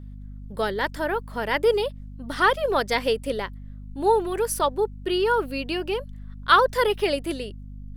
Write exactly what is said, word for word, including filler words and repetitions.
ଗଲା ଥର ଖରାଦିନେ ଭାରି ମଜା ହେଇଥିଲା । ମୁଁ ମୋର ସବୁ ପ୍ରିୟ ଭିଡିଓ ଗେମ୍ ଆଉଥରେ ଖେଳିଥିଲି ।